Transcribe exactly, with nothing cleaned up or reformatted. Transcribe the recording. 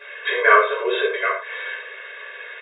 tingene er også en modsætninger.